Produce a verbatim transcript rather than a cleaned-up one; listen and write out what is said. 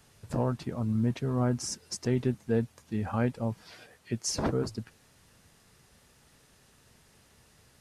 Authority on Meteorites stated that the height of its first appearance